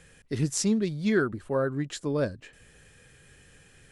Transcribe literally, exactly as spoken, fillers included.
It had seemed a year before I'd reached the ledge.